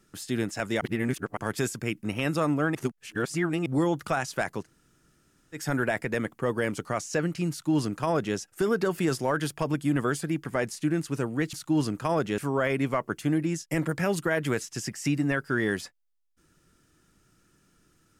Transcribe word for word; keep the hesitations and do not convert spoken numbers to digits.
Students have the opportunity to participate in hands-on learning through world-class faculty. six hundred academic programs across seventeen schools and colleges, Philadelphia's largest public university provides students with a rich schools and colleges variety of opportunities and propels graduates to succeed in their careers.